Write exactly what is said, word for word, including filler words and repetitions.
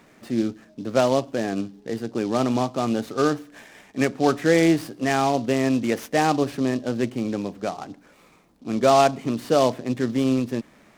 to develop and basically run amok on this earth. And it portrays now then the establishment of the kingdom of God, when God himself intervenes in